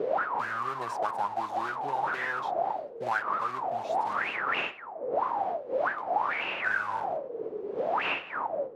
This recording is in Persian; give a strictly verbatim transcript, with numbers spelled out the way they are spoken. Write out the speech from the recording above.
نیمه نسبتاً بزرگ عمرش لب‌های گوشتی